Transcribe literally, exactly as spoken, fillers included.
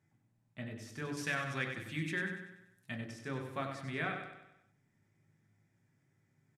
and it still sounds like the future, and it still fucks me up,